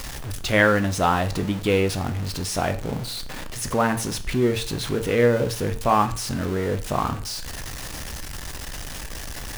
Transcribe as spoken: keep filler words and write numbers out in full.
with terror in his eyes did he gaze on his disciples. His glances pierced as with arrows their thoughts and arrear thoughts.